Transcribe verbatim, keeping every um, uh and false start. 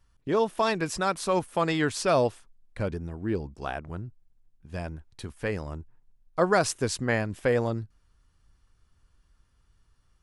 "You'll find it's not so funny yourself," cut in the real Gladwin. Then, to Phelan, "Arrest this man, Phelan."